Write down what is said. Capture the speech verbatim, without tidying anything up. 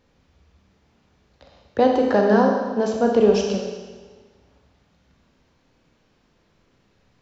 пятый канал на смотрешке